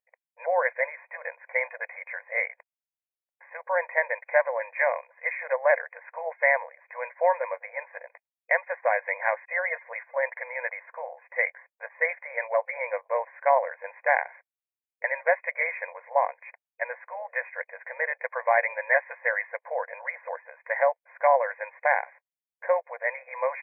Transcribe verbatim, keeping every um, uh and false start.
nor if any students came to the teacher's aid. Superintendent Kevin Jones issued a letter to school families to inform them of the incident, emphasizing how seriously Flint Community Schools takes the safety and well-being of both scholars and staff. An investigation was launched, and the school district is committed to providing the necessary support and resources to help scholars and staff cope with any emotional